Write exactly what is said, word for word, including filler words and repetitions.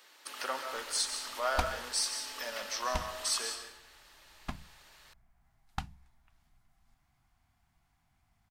trumpets, violins, and a drum set.